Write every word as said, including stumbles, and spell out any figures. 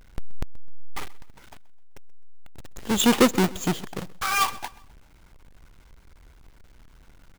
Включи тест на психику.